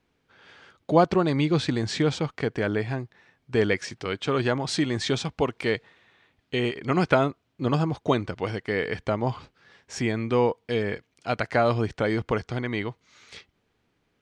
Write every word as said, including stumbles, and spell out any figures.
Cuatro enemigos silenciosos que te alejan del éxito. De hecho, los llamo silenciosos porque eh, no nos están, no nos damos cuenta pues, de que estamos siendo eh, atacados o distraídos por estos enemigos.